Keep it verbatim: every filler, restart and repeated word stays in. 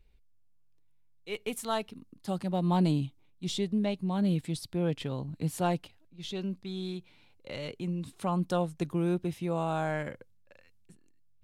It, it's like talking about money. You shouldn't make money if you're spiritual. It's like you shouldn't be uh, in front of the group if you are